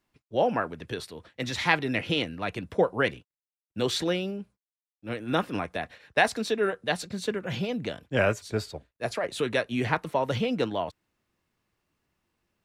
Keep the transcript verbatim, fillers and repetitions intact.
Walmart with the pistol and just have it in their hand, like in port ready. No sling, no, nothing like that. That's considered that's considered a handgun. Yeah, that's a pistol. That's right. So it got you have to follow the handgun laws.